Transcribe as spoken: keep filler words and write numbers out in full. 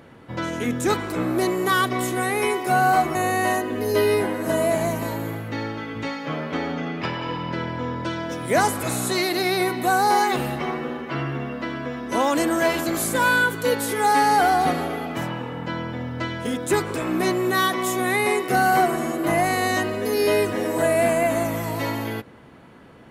She took the midnight train going anywhere, just a city boy, born and raised in South Detroit. He took the midnight train going